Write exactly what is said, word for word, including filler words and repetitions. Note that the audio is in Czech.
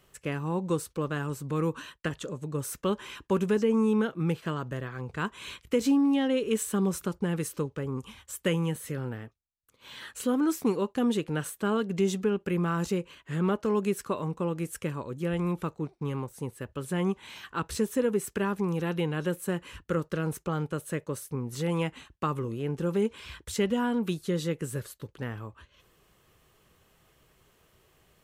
gospelového sboru Touch of Gospel pod vedením Michala Beránka, kteří měli i samostatné vystoupení, stejně silné. Slavnostní okamžik nastal, když byl primáři hematologicko-onkologického oddělení Fakultní nemocnice Plzeň a předsedovi správní rady nadace pro transplantace kostní dřeně Pavlu Jindrovi předán výtěžek ze vstupného.